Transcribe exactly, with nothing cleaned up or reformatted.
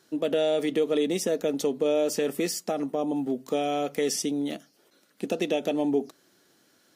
Pada video kali ini saya akan coba servis tanpa membuka casingnya. Kita tidak akan membuka